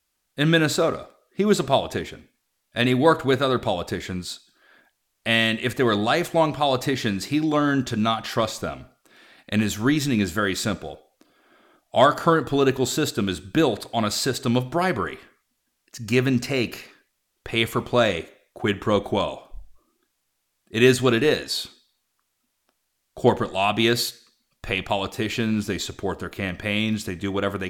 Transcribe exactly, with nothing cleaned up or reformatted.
in Minnesota. He was a politician, and he worked with other politicians. And if they were lifelong politicians, he learned to not trust them. And his reasoning is very simple. Our current political system is built on a system of bribery. It's give and take, pay for play, quid pro quo. It is what it is. Corporate lobbyists pay politicians, they support their campaigns, they do whatever they